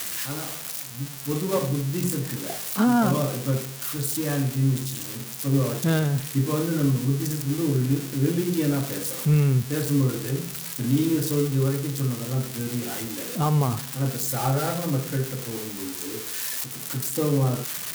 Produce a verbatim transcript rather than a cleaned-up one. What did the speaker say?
பொதுவாக புத்திசத்தில் இப்போ கிறிஸ்டியானிட்டின்னு வச்சுக்கோங்க பொதுவாக இப்போ வந்து நம்ம புத்திசத்தில் ஒரு ரிலீஜியனாக பேசுகிறோம் பேசும்பொழுது இப்போ நீங்கள் சொல்றது வரைக்கும் சொன்னதெல்லாம் பெரிய இல்லை. ஆமாம். ஆனால் இப்போ சாதாரண மக்கள்கிட்ட போகும்பொழுது கிறிஸ்தவ